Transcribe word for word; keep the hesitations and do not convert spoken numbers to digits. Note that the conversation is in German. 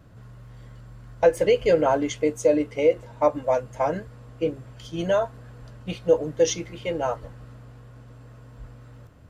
Als regionale Spezialität haben Wantan in China nicht nur unterschiedliche Namen.